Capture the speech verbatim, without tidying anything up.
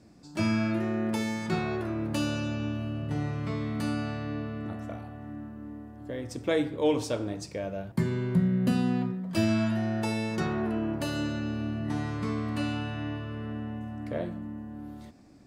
Like that. Okay, to play all of seven eight together. Okay.